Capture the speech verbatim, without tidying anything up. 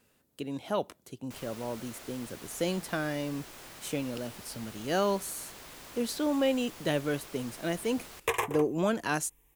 getting help, taking care of all these things at the same time, sharing your life with somebody else. There's so many diverse things. And I think the one aspect